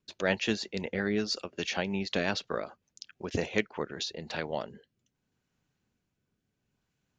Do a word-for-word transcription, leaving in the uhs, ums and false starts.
It branches in areas of the Chinese diaspora, with a headquarters in Taiwan.